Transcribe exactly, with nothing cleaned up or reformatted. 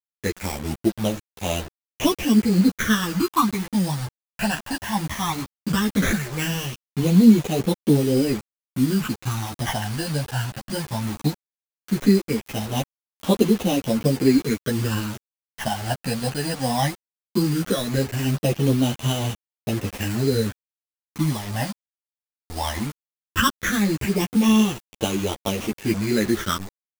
แต่ข่าวในพวกนักทางเขาทำถึงหยุดขายด้วยความเป็นห่วงขณะที่ทำไทยได้ไปขายหน้ายังไม่มีใครพบตัวเลยลูกสุภาประสานเรื่องเดินทางกับเพื่อนของหนูพุกที่ชื่อเอกสารัตน์เขาเป็นลูกชายของพลตรีเอกปัญญาสารัตน์เกิดแล้วไปเรียบร้อยตู้นี้ก็ออกเดินทางไปพนมนาคากันแต่เช้าเลยพี่ไหวไหมไหวทัพไทยพยักหน้าใจอยากไปสิคืนนี้เลยด้วยซ้